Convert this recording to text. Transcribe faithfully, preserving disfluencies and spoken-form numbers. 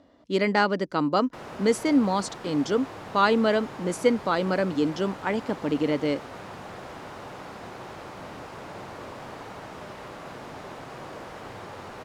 இரண்டாவது கம்பம் mizzen mast என்றும் பாய்மரம் மிஸ்ஸென் பாய்மரம் என்றும் அழைக்கப்படுகிறது.